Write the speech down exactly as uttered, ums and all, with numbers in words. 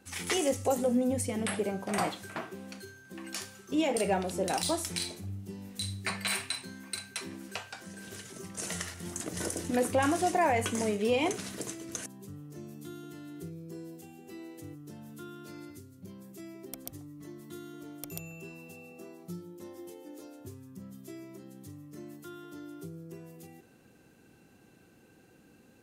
y después los niños ya no quieren comer. Y agregamos el arroz. Mezclamos otra vez muy bien.